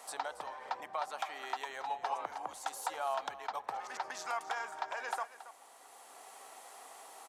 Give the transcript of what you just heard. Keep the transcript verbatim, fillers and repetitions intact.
Metal, ni pas acheté, yeah, yeah, mon bon, mais où c'est si, mais des bacs. Biche la baise, elle est sa.